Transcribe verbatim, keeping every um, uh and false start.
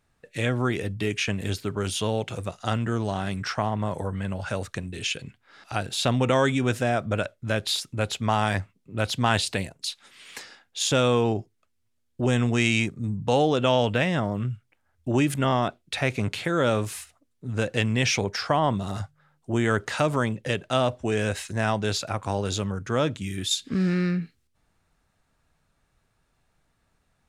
Every addiction is the result of an underlying trauma or mental health condition. Uh, some would argue with that, but that's that's my that's my stance. So when we boil it all down, we've not taken care of the initial trauma. We are covering it up with now this alcoholism or drug use. Mm.